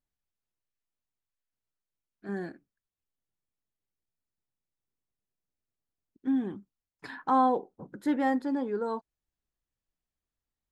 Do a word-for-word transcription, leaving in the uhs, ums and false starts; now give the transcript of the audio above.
嗯嗯，哦，这边真的娱乐